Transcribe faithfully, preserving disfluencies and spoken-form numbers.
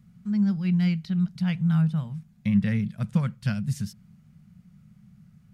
Something that we need to take note of. Indeed. I thought uh, this is